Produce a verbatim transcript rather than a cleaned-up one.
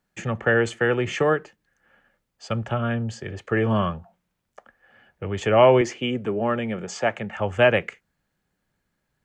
prayer is fairly short. Sometimes it is pretty long. But we should always heed the warning of the second Helvetic